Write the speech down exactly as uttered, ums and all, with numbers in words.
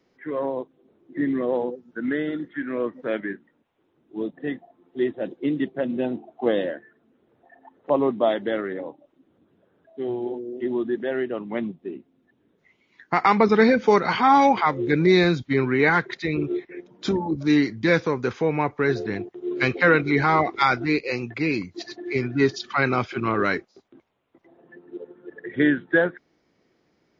actual funeral, the main funeral service will take place at Independence Square, followed by burial. So he will be buried on Wednesday. Uh, Ambassador Hayford, how have Ghanaians been reacting to the death of the former president, and currently how are they engaged in this final funeral rites? His death